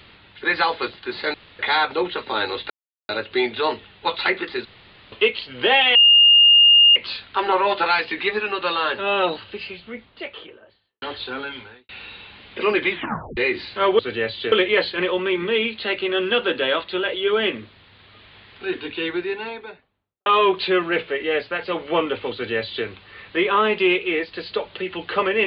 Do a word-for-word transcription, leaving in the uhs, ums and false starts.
It is Alfred to send a card notifying us that it's been done. What type it is? It's there. I'm not authorised to give it another line. Oh, this is ridiculous. Not selling, mate. It'll only be days. Oh, what suggestion? Well, yes, and it'll mean me taking another day off to let you in. Leave the key with your neighbour. Oh, terrific. Yes, that's a wonderful suggestion. The idea is to stop people coming in